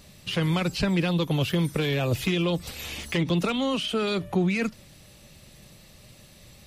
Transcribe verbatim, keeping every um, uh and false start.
En marcha, mirando como siempre al cielo, que encontramos eh, cubierto